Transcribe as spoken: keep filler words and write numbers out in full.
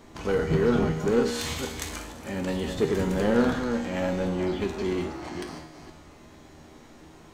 player here like this, and then you stick it in there, and then you hit the